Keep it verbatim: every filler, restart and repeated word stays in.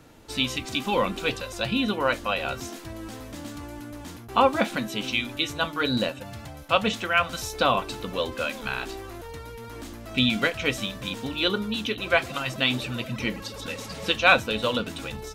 C sixty-four on Twitter, so he's alright by us. Our reference issue is number eleven, published around the start of the world going mad. For you retro scene people, you'll immediately recognise names from the contributors list, such as those Oliver twins.